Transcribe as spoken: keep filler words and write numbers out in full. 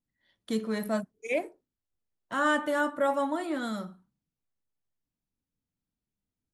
O que que eu ia fazer? Ah, tem uma prova amanhã.